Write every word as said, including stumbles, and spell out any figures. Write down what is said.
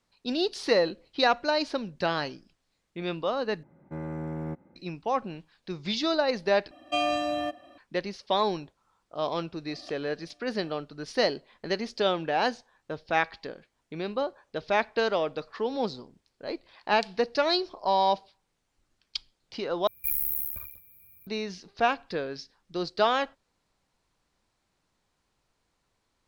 In each cell, he applies some dye. Remember that it's important to visualize that that is found uh, onto this cell, that is present onto the cell, and that is termed as the factor. Remember, the factor or the chromosome, right? At the time of what these factors, those dark